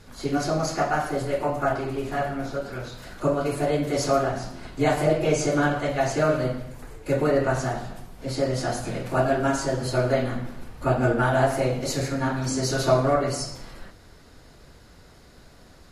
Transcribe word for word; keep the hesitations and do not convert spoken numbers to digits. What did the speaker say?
Si no somos capaces de compatibilizar nosotros como diferentes olas y hacer que ese mar tenga ese orden, ¿qué puede pasar? Ese desastre, cuando el mar se desordena, cuando el mar hace esos tsunamis, esos horrores.